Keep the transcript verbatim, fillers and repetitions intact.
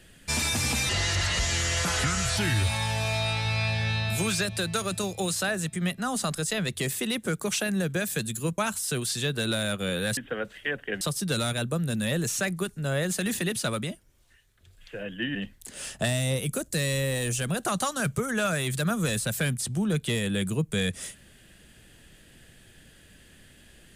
Vous êtes de retour au seize et puis maintenant on s'entretient avec Philippe Courchaine-Leboeuf du groupe Ars au sujet de leur euh, ça va très, très bien. Sortie de leur album de Noël, Ça goûte Noël. Salut Philippe, ça va bien? Salut. Euh, écoute, euh, j'aimerais t'entendre un peu là. Évidemment, ça fait un petit bout là que le groupe euh,